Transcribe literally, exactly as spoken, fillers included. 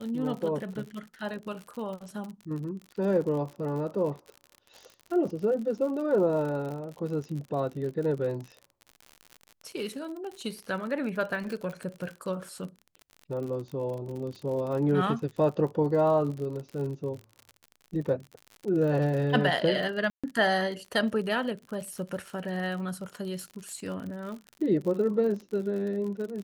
Una Ognuno torta. potrebbe portare qualcosa. Mhm. Eh, provo a fare una torta. Non lo so, sarebbe secondo me una cosa simpatica, che ne pensi? Sì, secondo me ci sta, magari vi fate anche qualche percorso, Non lo so, non lo so, anche perché no? se fa troppo caldo, nel senso, dipende. Eh, Vabbè, te- eh, veramente il tempo ideale è questo per fare una sorta di escursione, no? Sì, potrebbe essere interessante.